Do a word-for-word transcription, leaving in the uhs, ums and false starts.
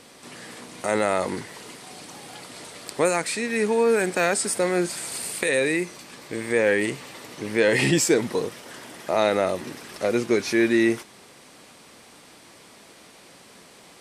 And um, well, actually, the whole entire system is fairly, very, very simple. And um, I just go through the